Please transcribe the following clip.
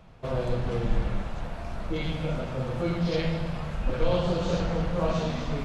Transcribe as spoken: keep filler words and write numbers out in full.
in the food chain, but also central processing.